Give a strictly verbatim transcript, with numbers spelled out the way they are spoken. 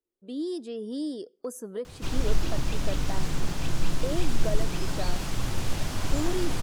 बीज ही उस वृक्ष की उत्पत्ति करता है। एक गलत विचार पूरी